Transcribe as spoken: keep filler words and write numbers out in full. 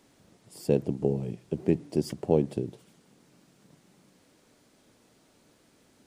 said the boy, a bit disappointed.